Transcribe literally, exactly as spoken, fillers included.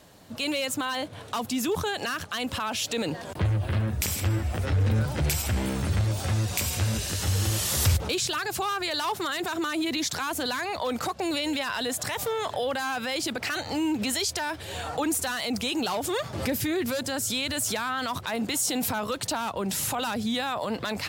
Gehen wir jetzt mal auf die Suche nach ein paar Stimmen. Ich schlage vor, wir laufen einfach mal hier die Straße lang und gucken, wen wir alles treffen oder welche bekannten Gesichter uns da entgegenlaufen. Gefühlt wird das jedes Jahr noch ein bisschen verrückter und voller hier und man kann